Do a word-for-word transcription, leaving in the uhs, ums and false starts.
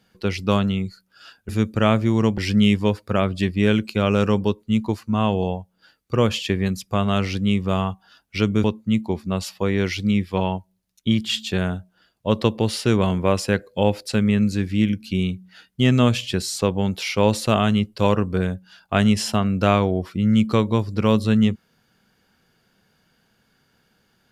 też do nich: wyprawił rob żniwo wprawdzie wielkie, ale robotników mało. Proście więc Pana żniwa, żeby robotników na swoje żniwo. Idźcie, oto posyłam was jak owce między wilki. Nie noście z sobą trzosa, ani torby, ani sandałów i nikogo w drodze nie